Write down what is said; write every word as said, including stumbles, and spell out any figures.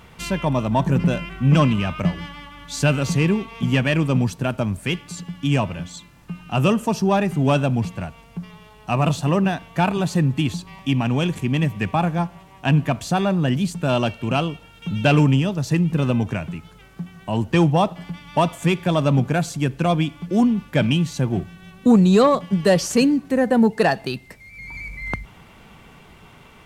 Com a demòcrata no n'hi ha prou. S'ha de ser-ho i haver-ho demostrat amb fets i obres. Adolfo Suárez ho ha demostrat. A Barcelona, Carles Sentís i Manuel Jiménez de Parga encapçalen la llista electoral de l'Unió de Centre Democràtic. El teu vot pot fer que la democràcia trobi un camí segur. Unió de Centre Democràtic.